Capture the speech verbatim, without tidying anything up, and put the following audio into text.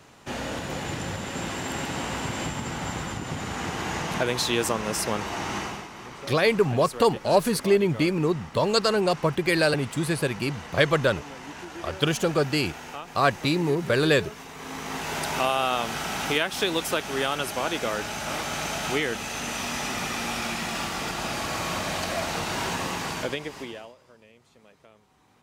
I think she is on this one. Client మొత్తం office cleaning టీమ్ను దొంగతనంగా పట్టుకెళ్లాలని చూసేసరికి భయపడ్డాను. అదృష్టం కొద్దీ ఆ టీము వెళ్ళలేదు. Um, he actually looks like Rihanna's bodyguard. Weird. I think if we yell at her name, she might come.